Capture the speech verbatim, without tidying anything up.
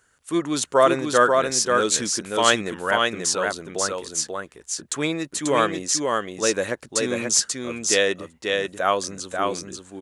Food was brought, Food in, the was brought in the darkness, and those who could those find, who them could find them wrapped them themselves in blankets. Between the two, Between armies, the two armies lay the hecatombs of dead, of dead thousands of thousands of wounded.